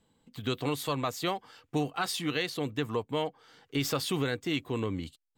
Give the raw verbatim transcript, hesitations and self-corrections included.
de transformation pour assurer son développement et sa souveraineté économique.